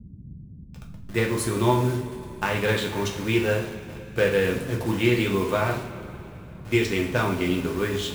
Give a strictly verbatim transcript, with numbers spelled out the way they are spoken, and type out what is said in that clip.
Deve o seu nome à igreja construída para acolher e louvar, desde então e ainda hoje,